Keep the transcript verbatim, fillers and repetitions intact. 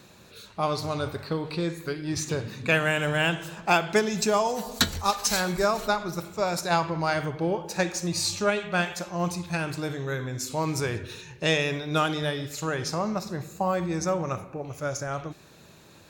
I was one of the cool kids that used to go around and around. Uh, Billy Joel, Uptown Girl, that was the first album I ever bought. Takes me straight back to Auntie Pam's living room in Swansea in nineteen eighty-three. So I must have been five years old when I bought my first album.